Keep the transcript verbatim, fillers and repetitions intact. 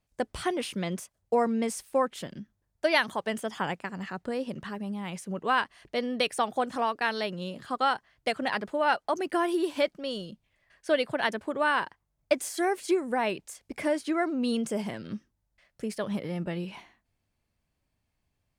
the punishment or misfortune ตัวอย่างขอเป็นสถานการณ์นะคะเพื่อให้เห็นภาพง่ายๆสมมุติว่าเป็นเด็กสองคนทะเลาะกันอะไรอย่างงี้เขาก็เด็กคนนึงอาจจะพูดว่า oh my god he hit me ส่วนอีกคนอาจจะพูดว่า it serves you right because you were mean to him please don't hit anybody